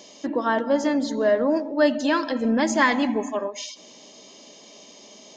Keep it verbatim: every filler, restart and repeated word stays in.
Deg uɣerbaz amezwaru wagi d Mass Ɛli Buxruc.